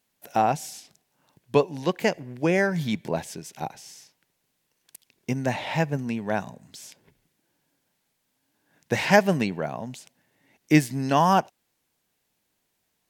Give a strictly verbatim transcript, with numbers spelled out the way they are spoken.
us, but look at where he blesses us. In the heavenly realms. The heavenly realms is not